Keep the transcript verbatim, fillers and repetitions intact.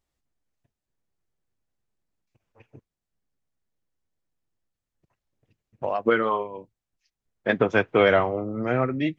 Joda, pero entonces tú eras un, mejor dicho.